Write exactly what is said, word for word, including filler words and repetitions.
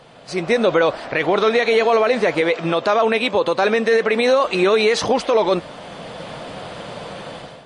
Sintiendo, pero recuerdo el día que llegó al Valencia que notaba un equipo totalmente deprimido y hoy es justo lo contrario.